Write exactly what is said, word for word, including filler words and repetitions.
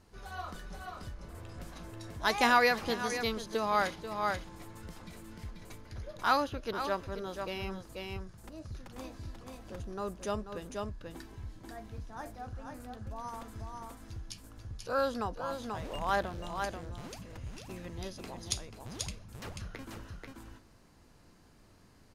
I can't hurry up because this game's too hard. Too hard. I wish we could I jump in this jump game. In this game. Yes, wish, wish. There's no jumping. No jumping. But there's not jumping in the ball. ball. There is no ball. There is no ball. I don't know. I don't know. If there even is a ball fight.